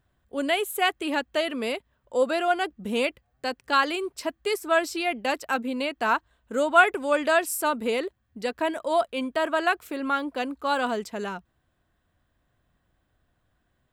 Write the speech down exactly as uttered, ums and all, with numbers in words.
उन्नैस सए तिहत्तरि मे ओबेरोनक भेंट तत्कालीन छत्तीस वर्षीय डच अभिनेता रॉबर्ट वोल्डर्ससँ भेल जखन ओ इंटरवलक फिल्मांकन कऽ रहल छलाह।